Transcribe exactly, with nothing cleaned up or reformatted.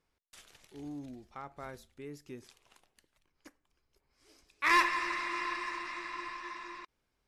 Ooh, Popeye's biscuits.